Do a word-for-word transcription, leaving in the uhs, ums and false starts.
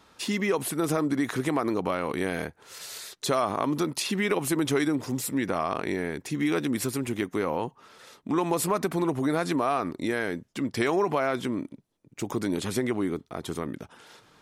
티비 없애는 사람들이 그렇게 많은가 봐요. 예. 자, 아무튼 티비를 없애면 저희는 굶습니다. 예. 티비가 좀 있었으면 좋겠고요. 물론 뭐 스마트폰으로 보긴 하지만, 예. 좀 대형으로 봐야 좀 좋거든요. 잘생겨 보이고, 아, 죄송합니다.